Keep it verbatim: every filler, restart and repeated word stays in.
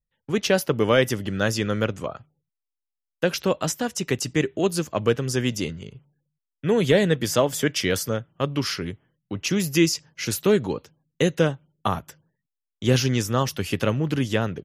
Вы часто бываете в гимназии номер два. Так что оставьте-ка теперь отзыв об этом заведении. Ну, я и написал все честно, от души. Учусь здесь шестой год. Это ад. Я же не знал, что хитромудрый Яндекс